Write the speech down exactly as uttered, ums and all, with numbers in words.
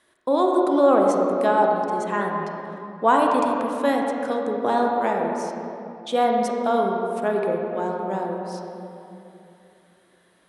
All the glories of the garden at his hand, why did he prefer to cull the wild rose, Gem's own fragrant wild rose?